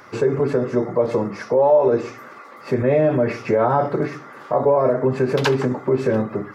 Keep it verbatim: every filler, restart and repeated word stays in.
cem por cento de ocupação de escolas, cinemas, teatros. Agora, com sessenta e cinco por cento